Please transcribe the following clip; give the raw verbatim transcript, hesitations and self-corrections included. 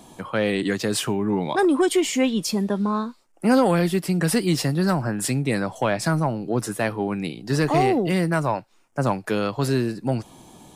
会有一些出入嘛。那你会去学以前的吗？应该说我会去听，可是以前就那种很经典的会啊，像这种我只在乎你，就是可以、哦、因为那种那种歌或是梦